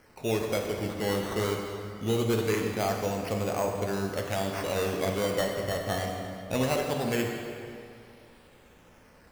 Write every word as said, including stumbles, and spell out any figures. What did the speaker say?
core stuff with these stores, so a little bit of bait and tackle on some of the outfitter accounts are on doing back at that time. And we had a couple mates